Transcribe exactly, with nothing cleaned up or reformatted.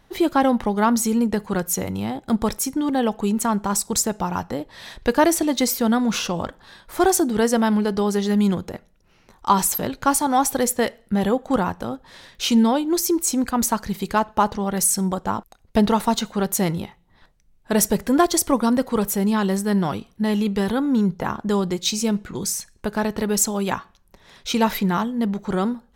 Fiecare un program zilnic de curățenie, împărțindu-ne locuința în task-uri separate, pe care să le gestionăm ușor, fără să dureze mai mult de douăzeci de minute. Astfel, casa noastră este mereu curată și noi nu simțim că am sacrificat patru ore sâmbăta pentru a face curățenie. Respectând acest program de curățenie ales de noi, ne eliberăm mintea de o decizie în plus pe care trebuie să o ia și la final ne bucurăm